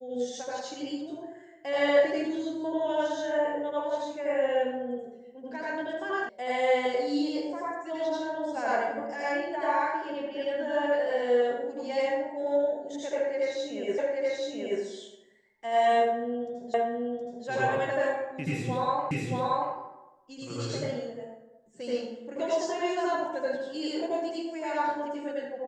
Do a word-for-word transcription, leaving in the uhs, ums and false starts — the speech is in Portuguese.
está escrito, uh, tem tudo uma loja, uma lógica um, um bocado matemática. Uh, e o facto de eles já não usarem, porque ainda há quem aprenda uh, o coreano com os caracteres chineses. Caracteres chineses. Um, um, já não é tão visual, visual e existe ainda. Sim, porque eles também usavam, portanto, e como digo, foi há relativamente pouco